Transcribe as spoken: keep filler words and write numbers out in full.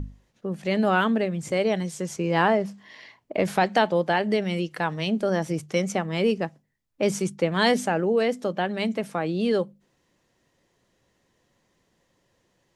sufriendo hambre, miseria, necesidades, eh, falta total de medicamentos, de asistencia médica. El sistema de salud es totalmente fallido.